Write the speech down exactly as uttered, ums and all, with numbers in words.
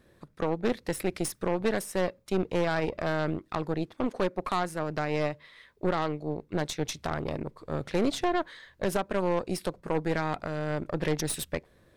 probir, te slike iz probira se tim A I um, algoritmom koji je pokazao da je u rangu, znači, očitanja jednog uh, kliničara, zapravo istog probira uh, određuje suspekt.